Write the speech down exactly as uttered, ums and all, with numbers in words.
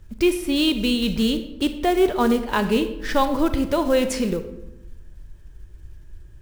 T C B D ইত্যাদির অনেক আগেই সংঘটিত হয়েছিল।